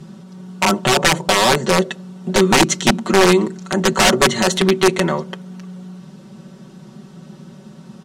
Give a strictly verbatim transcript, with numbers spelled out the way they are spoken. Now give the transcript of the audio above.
On top of all that, the weeds keep growing and the garbage has to be taken out.